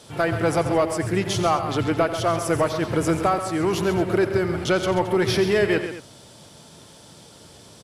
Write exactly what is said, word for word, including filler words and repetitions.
Ta impreza była cykliczna, żeby dać szansę właśnie prezentacji, różnym ukrytym rzeczom, o których się nie wie.